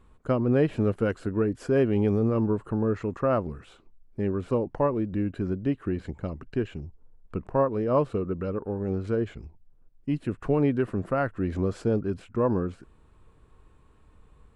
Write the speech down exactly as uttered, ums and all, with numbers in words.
Combination effects a great saving in the number of commercial travelers. They result partly due to the decrease in competition, but partly also to better organization. Each of twenty different factories must send its drummers